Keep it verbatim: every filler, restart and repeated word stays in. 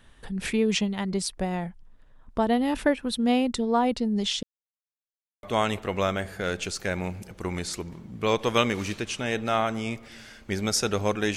confusion and despair, but an effort was made to lighten the shade. V aktuálních problémech českému průmyslu. Bylo to velmi užitečné jednání. My jsme se dohodli,